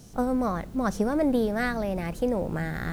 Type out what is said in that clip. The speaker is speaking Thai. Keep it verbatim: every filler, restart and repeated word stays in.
เออหมอหมอคิดว่ามันดีมากเลยนะที่หนูมา